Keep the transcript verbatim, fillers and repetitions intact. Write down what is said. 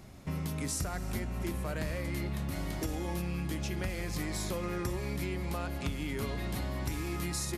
Chissà che ti farei, undici mesi son lunghi ma io ti dissi